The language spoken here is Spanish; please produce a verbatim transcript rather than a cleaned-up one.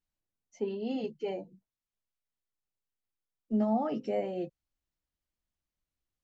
Sí, que no, y que de